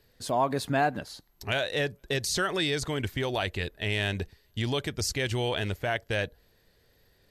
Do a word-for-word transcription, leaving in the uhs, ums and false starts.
It's August Madness. Uh, it it certainly is going to feel like it. And you look at the schedule and the fact that